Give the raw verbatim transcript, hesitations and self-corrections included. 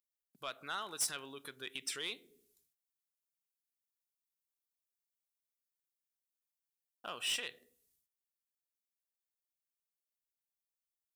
But now let's have a look at the E three. Oh shit.